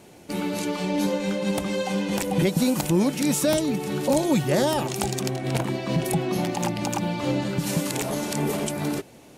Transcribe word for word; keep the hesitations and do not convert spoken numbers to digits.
Picking food, you say? Oh, yeah.